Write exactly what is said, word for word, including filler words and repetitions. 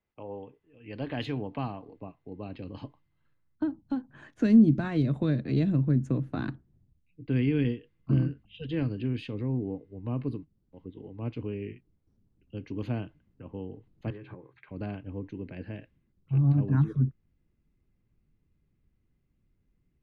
哦，也得感谢我爸，我爸我爸教的好。所以你爸也会也很会做饭。对，因为嗯，嗯是这样的，就是小时候我我妈不怎么会做，我妈只会呃煮个饭，然后番茄炒炒蛋，然后煮个白菜，这她哦，我记得打辅